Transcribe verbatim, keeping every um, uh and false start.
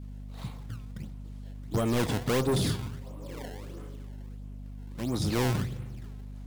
Boa noite a todos. Vamos ler